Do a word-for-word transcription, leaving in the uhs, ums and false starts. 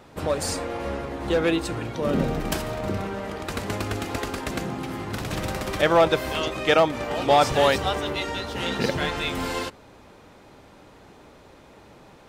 Boys, get ready to deploy them. Everyone, def no, get on my point. Lots of infantry distracting.